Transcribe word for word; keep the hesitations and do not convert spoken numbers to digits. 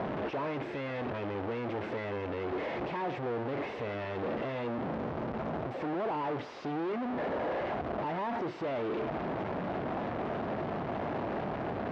Giant fan, I'm a Ranger fan, and a casual Knick fan, and from what I've seen, I have to say,